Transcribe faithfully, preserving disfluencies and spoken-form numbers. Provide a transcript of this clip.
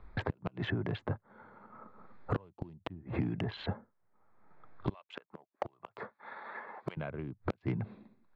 järjestelmällisyydestä, roikuin tyhjyydessä. Lapset nukkuivat. Minä ryyppäsin.